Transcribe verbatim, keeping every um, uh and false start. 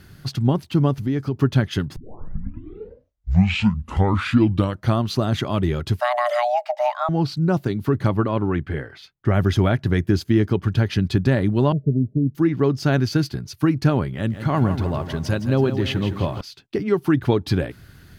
Month-to-month vehicle protection. Visit carshield.com slash audio to find out how you can pay almost nothing for covered auto repairs. Drivers who activate this vehicle protection today will also receive free roadside assistance, free towing, and, and car, car rental options at no additional cost. Get your free quote today.